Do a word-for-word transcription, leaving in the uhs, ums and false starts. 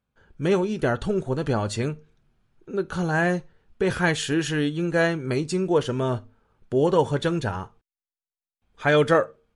没有一点痛苦的表情。那看来被害时是应该没经过什么搏斗和挣扎。还有这儿，